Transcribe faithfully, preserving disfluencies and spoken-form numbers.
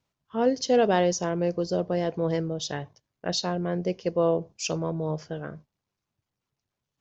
حال چرا برای سرمایه‌گذار باید مهم باشد؟ و شرمنده که با شما موافقم.